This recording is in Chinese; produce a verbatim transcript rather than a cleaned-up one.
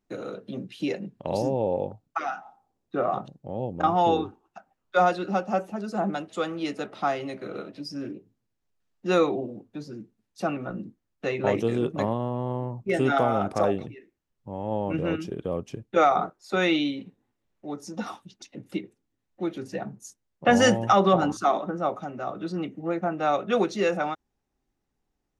的影片哦，对啊，哦，然后对他就他他他就是还蛮专业，在拍那个就是热舞，就是像你们这一类的、那个、哦，就是哦，就是帮忙拍影哦，了解、嗯、了解，对啊，所以我知道一点点，不过就这样子。但是澳洲很少、哦、很少看到，就是你不会看到，就我记得台湾